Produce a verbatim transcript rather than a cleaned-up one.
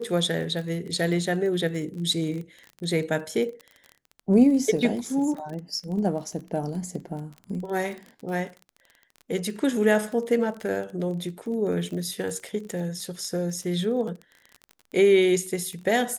tu vois? J'a j'avais j'allais jamais où j'avais où j'ai où j'avais pas pied Oui, oui, et c'est du vrai, ça coup ça arrive souvent d'avoir cette peur-là, c'est pas oui. ouais, ouais et du coup, je voulais affronter ma peur donc du coup, heu, je me suis inscrite, heu, sur ce séjour et c'était super.